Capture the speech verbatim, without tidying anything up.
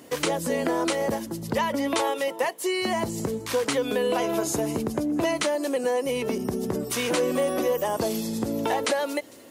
Yes, and I made a judging mommy, that's yes. Could you me life I say? Made a name in a navy. See, we make it a way.